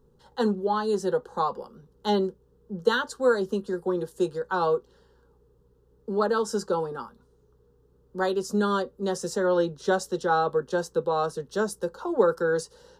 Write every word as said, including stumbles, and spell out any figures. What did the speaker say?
And why is it a problem? And that's where I think you're going to figure out what else is going on, right? It's not necessarily just the job or just the boss or just the coworkers,